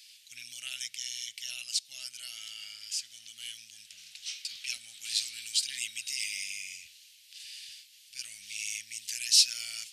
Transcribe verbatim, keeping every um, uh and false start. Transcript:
con il morale che, che ha la squadra, secondo me è un buon punto. Sappiamo quali sono i nostri limiti, però mi, mi interessa